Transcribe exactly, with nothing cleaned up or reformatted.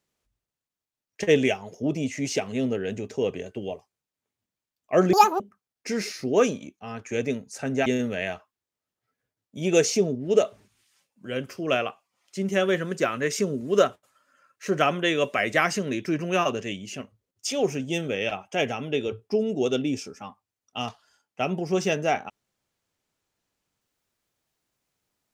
这两湖地区响应的人就特别多了。而刘之所以啊决定参加，因为啊一个姓吴的人出来了。今天为什么讲这姓吴的是咱们这个百家姓里最重要的这一姓，就是因为啊在咱们这个中国的历史上啊，咱们不说现在啊。